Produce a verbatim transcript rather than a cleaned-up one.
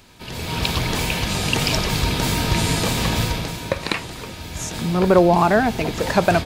A little bit of water. I think it's a cup and a